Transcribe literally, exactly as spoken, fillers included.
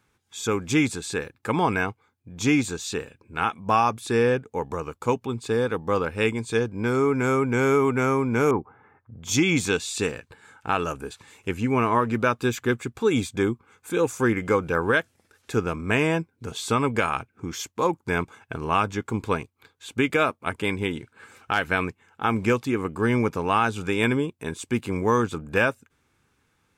So Jesus said, come on now, Jesus said, not Bob said, or Brother Copeland said, or Brother Hagin said. No, no, no, no, no. Jesus said. I love this. If you want to argue about this scripture, please do. Feel free to go direct to the man, the Son of God, who spoke them and lodge your complaint. Speak up. I can't hear you. All right, family. I'm guilty of agreeing with the lies of the enemy and speaking words of death